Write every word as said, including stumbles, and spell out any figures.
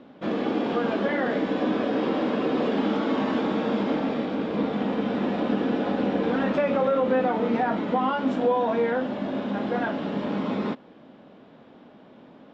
We have bronze wool here. I'm going to